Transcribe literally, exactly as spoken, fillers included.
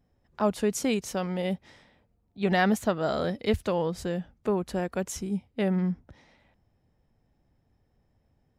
autoritet, som øh, jo nærmest har været efterårets øh, bog, tør jeg godt sige. Øhm,